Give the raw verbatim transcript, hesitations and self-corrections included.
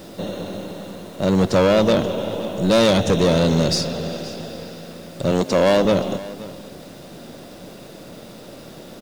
المتواضع لا يعتدي على الناس. المتواضع